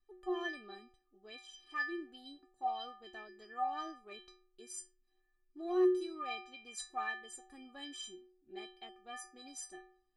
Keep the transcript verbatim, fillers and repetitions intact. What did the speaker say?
A parliament which, having been called without the royal writ, is more accurately described as a convention met at Westminster.